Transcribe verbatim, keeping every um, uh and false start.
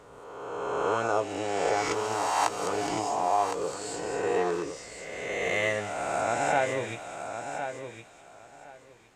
one of the one of these and